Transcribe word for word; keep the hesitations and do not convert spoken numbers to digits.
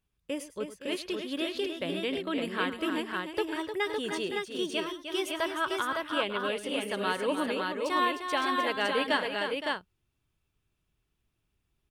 इस उत्कृष्ट हीरे के पेंडेंट को निहारते हैं तो कल्पना कीजिए कि यह किस तरह आपके एनिवर्सरी समारोह में चार चांद लगा देगा।